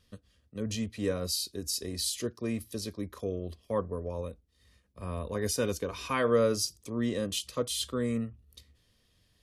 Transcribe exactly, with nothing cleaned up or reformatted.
no G P S. It's a strictly physically cold hardware wallet. Uh, like I said, it's got a high-res three inch touchscreen.